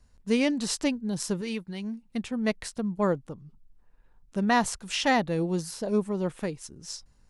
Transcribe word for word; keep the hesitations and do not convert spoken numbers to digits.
The indistinctness of evening intermixed and blurred them. The mask of shadow was over their faces.